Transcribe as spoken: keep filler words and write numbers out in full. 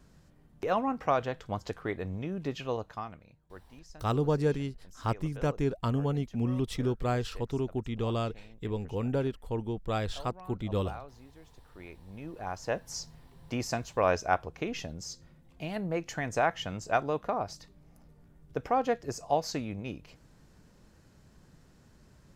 The Elrond project wants to create a new digital economy. কালোবাজারে হাতির দাঁতের আনুমানিক মূল্য ছিল প্রায় সতেরো কোটি ডলার এবং গন্ডারের খড়গ প্রায় সাত কোটি dollar. Decentralized applications and make transactions at low cost. The project is also unique.